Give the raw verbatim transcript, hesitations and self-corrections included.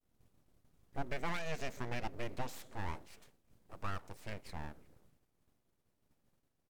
It would be very easy for me to be discouraged about the future.